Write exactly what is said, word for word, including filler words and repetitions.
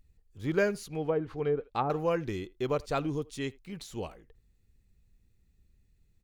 Reliance mobile ফোনের আর ওয়ার্ল্ডে এবার চালু হচ্ছে কিডস ওয়ার্ল্ড